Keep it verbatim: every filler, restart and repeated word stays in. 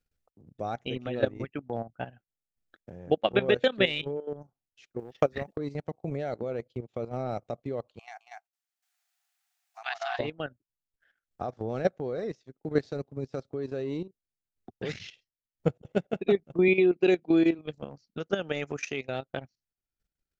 Baque Ei, mas daquele é ali. muito bom, cara. É, Bom pra pô, beber acho que eu também. vou. Acho que eu vou fazer uma coisinha pra comer agora aqui. Vou fazer uma tapioquinha. Na Mas moral. aí, mano. Ah, vou, né, pô? É isso. Fico conversando comigo essas coisas aí. Oxi. Tranquilo, tranquilo, meu irmão. Eu também vou chegar, cara.